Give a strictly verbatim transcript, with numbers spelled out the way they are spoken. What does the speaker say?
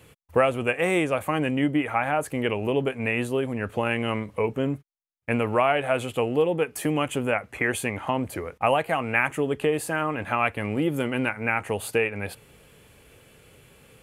Whereas with the A's, I find the new beat hi-hats can get a little bit nasally when you're playing them open, and the ride has just a little bit too much of that piercing hum to it. I like how natural the K's sound and how I can leave them in that natural state and they